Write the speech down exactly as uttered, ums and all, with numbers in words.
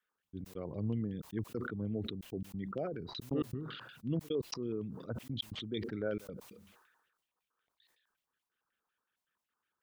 general, anume, eu cred că mai mult în comunicare, să nu, uh-huh. nu vreau să atingem subiectele alea